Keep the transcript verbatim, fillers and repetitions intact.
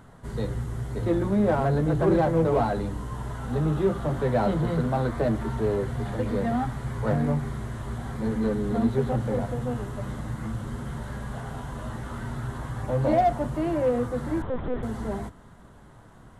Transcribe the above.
Sì, sì. Che lui ha... Ma le misure sono uguali. Le misure sono fregate, mm-hmm. C'est seulement le thème qui se change. Ouais, non. Les, les, les non, mesures sont fregate. Oh, no. E côté, côté, côté comme ça.